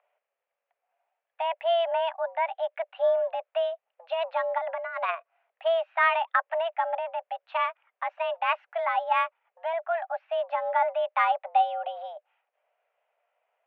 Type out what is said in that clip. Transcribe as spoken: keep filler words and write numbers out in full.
ते फ्ही में उद्धर इक थीम दित्ती जे जंगल बनाना है। फ्ही साढ़े अपने कमरे दे पिच्छे असें डेस्क लाइयै बिल्कुल उसी जंगल दी टाइप देई ओड़ी ही।